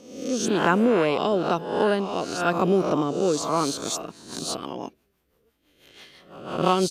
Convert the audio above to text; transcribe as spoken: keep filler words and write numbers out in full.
Mikään muu ei auta, olen vaikka muuttamaan pois Ranskasta, hän sanoo. Rans-